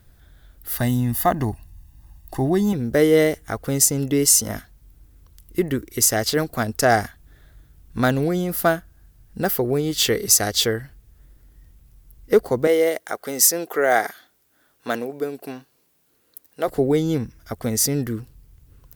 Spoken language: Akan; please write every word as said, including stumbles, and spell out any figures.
Fanyimfa do, kurow bɛyɛ akwansin du-esia. Edu esakyera nkwanta a, ma no w'enyimfa na fa w'enyi kyerɛ esakyera. Ekɔ bɛyɛ akwansin kor a, ma no wo benkum na kɔ w'enyim akwansin du.